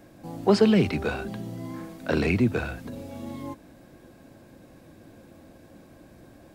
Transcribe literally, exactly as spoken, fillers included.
was a ladybird. A ladybird.